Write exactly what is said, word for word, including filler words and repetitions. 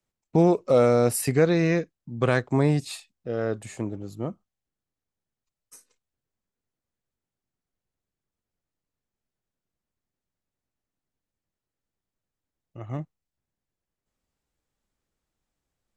Bu e, sigarayı bırakmayı hiç e, düşündünüz mü? Hı hı.